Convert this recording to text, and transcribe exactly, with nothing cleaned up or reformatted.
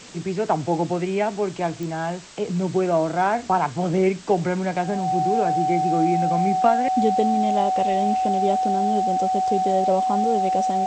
Y piso tampoco podría porque al final eh, no puedo ahorrar para poder comprarme una casa en un futuro, así que sigo viviendo con mis padres. Yo terminé la carrera de ingeniería hace un año, desde entonces estoy trabajando desde casa de mis